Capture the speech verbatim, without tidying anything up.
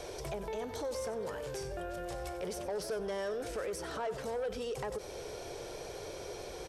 and ample sunlight. It is also known for its high-quality agriculture.